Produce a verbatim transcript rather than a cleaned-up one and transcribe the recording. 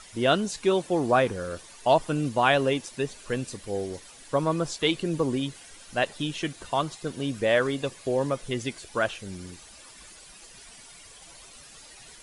The unskillful writer often violates this principle from a mistaken belief that he should constantly vary the form of his expressions.